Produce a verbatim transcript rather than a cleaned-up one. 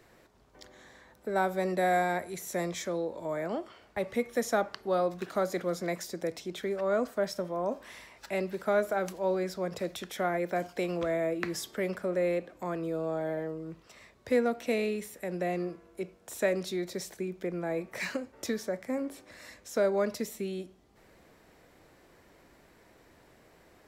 lavender essential oil. I picked this up, well, because it was next to the tea tree oil, first of all, and because I've always wanted to try that thing where you sprinkle it on your pillowcase and then it sends you to sleep in like two seconds. So I want to see